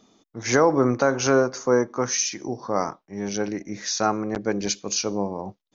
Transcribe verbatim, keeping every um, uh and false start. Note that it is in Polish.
"Wziąłbym także twoje kości ucha, jeżeli ich sam nie będziesz potrzebował."